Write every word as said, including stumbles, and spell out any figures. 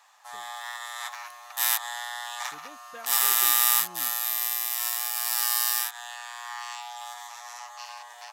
So this sounds like a U.